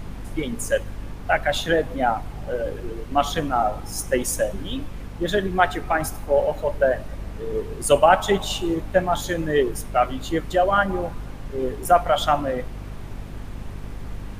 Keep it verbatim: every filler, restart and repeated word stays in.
pięćset. Taka średnia maszyna z tej serii. Jeżeli macie Państwo ochotę zobaczyć te maszyny, sprawdzić je w działaniu, zapraszamy